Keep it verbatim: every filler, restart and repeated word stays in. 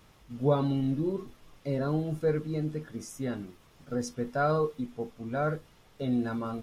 Guðmundur era un ferviente cristiano, respetado y popular en la Mancomunidad.